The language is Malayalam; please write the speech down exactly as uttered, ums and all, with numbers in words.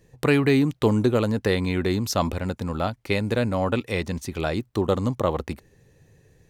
കൊപ്രയുടെയും തൊണ്ട് കളഞ്ഞ തേങ്ങയുടെയും സംഭരണത്തിനുള്ള കേന്ദ്ര നോഡൽ ഏജൻസികളായി തുടർന്നും പ്രവർത്തിക്കും.